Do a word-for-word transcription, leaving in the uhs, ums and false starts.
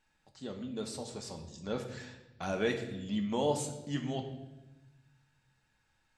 Sorti en mille neuf cent soixante-dix-neuf avec l'immense Yves Montand.